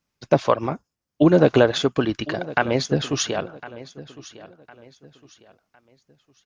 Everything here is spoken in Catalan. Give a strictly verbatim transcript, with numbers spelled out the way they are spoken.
certa forma, una declaració política, a més de social.